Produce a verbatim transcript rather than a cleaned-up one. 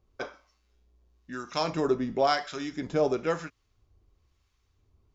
your contour to be black so you can tell the difference